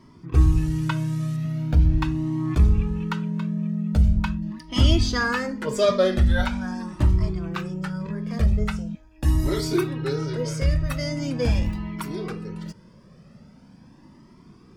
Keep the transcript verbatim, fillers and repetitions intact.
Hey, Sean. What's up, baby girl? Well, I don't really know. We're kind of busy. We're super busy. We're baby. super busy, babe.